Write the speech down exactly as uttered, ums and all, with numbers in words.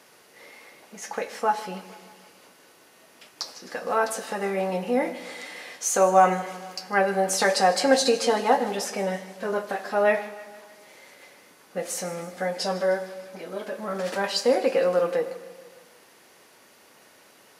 He's quite fluffy. So he's got lots of feathering in here. So um, rather than start uh, too much detail yet, I'm just going to build up that color with some burnt umber. Get a little bit more on my brush there to get a little bit